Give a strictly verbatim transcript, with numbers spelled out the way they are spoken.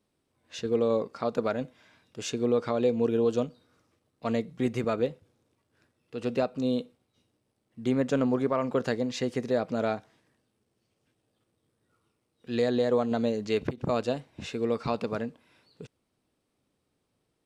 সেগুলো খাওয়াতে পারেন। তো সেগুলো খাওয়ালে মুরগির ওজন অনেক বৃদ্ধি পাবে। তো যদি আপনি ডিমের জন্য মুরগি পালন করে থাকেন, সেই ক্ষেত্রে আপনারা লেয়ার লেয়ার ওয়ান নামে যে ফিড পাওয়া যায় সেগুলো খাওয়াতে পারেন।